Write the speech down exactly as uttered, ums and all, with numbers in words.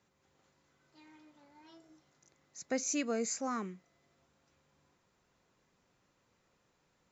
спасибо ислам